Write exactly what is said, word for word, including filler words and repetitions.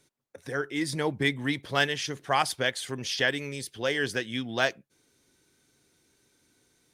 there is no big replenish of prospects from shedding these players that you let